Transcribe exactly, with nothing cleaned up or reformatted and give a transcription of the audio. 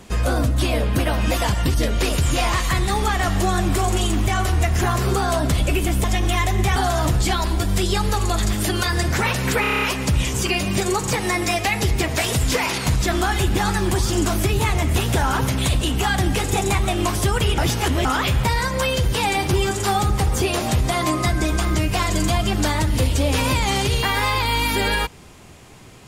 Care, we don't make a picture big, yeah. I know what I want, going down in the crumble. 여기서 사장이 아름다워. 전부 뛰어넘어 수많은 crack crack. 시계는 못 찾나 내 발 밑에 racetrack. 저 멀리 더는 부신 곳을 향한 take off. 이 걸음 끝에 난 내 목소리로 시작을 땅 위에 피운 꽃같이 나는 안 되는 걸 가능하게 만들지.